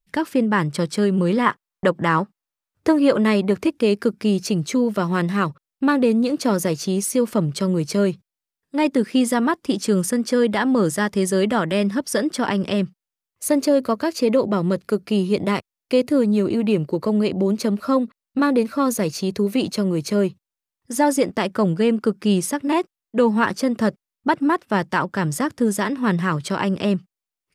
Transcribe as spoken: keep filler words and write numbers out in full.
các phiên bản trò chơi mới lạ, độc đáo. Thương hiệu này được thiết kế cực kỳ chỉnh chu và hoàn hảo, mang đến những trò giải trí siêu phẩm cho người chơi. Ngay từ khi ra mắt, thị trường sân chơi đã mở ra thế giới đỏ đen hấp dẫn cho anh em. Sân chơi có các chế độ bảo mật cực kỳ hiện đại, kế thừa nhiều ưu điểm của công nghệ bốn chấm không, mang đến kho giải trí thú vị cho người chơi. Giao diện tại cổng game cực kỳ sắc nét, đồ họa chân thật, bắt mắt và tạo cảm giác thư giãn hoàn hảo cho anh em.